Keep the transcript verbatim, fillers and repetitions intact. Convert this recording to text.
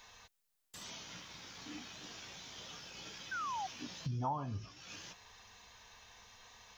neun